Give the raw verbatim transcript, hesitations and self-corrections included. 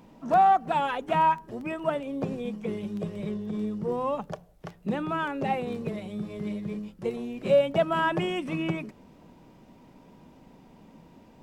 Boka ja ubingwa ni kengeni bo nemanda ingeni deri de mami